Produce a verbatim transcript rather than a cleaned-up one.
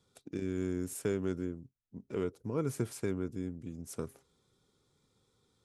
Ee, sevmediğim, evet maalesef sevmediğim bir insan.